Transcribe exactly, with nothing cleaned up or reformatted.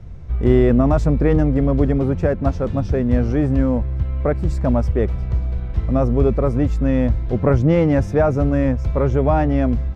И на нашем тренинге мы будем изучать наши отношения с жизнью в практическом аспекте. У нас будут различные упражнения, связанные с проживанием